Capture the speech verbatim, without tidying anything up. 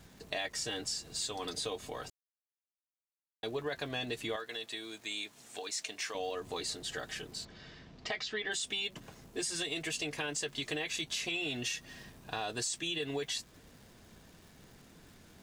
accents, so on and so forth. I would recommend, if you are going to do the voice control or voice instructions. Text reader speed, this is an interesting concept. You can actually change uh, the speed in which